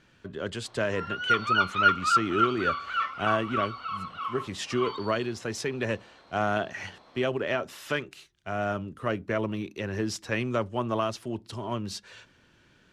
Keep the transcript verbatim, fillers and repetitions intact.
I just uh, had Nick Campton on from A B C earlier. Uh, you know, Ricky Stewart, the Raiders, they seem to uh, be able to outthink um, Craig Bellamy and his team. They've won the last four times